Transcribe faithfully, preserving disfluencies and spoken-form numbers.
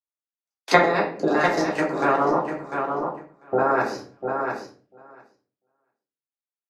Quelle est l'avis du gouvernement, du gouvernement, mon avis, mon avis.